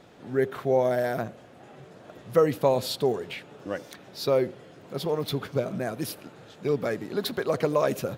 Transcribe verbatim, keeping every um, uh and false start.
require very fast storage. Right. So that's what I want to talk about now. This little baby. It looks a bit like a lighter.